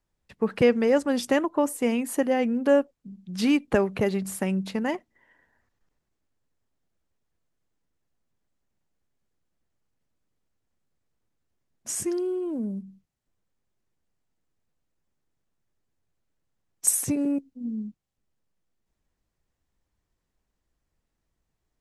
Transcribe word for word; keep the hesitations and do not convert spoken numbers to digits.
Porque mesmo a gente tendo consciência, ele ainda dita o que a gente sente, né? Sim, sim.